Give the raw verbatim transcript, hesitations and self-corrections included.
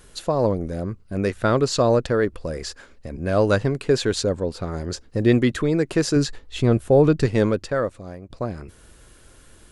following them, and they found a solitary place, and Nell let him kiss her several times, and in between the kisses she unfolded to him a terrifying plan.